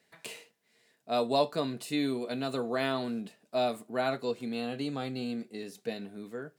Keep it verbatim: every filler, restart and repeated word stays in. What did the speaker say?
Uh, welcome to another round of Radical Humanity. My name is Ben Hoover,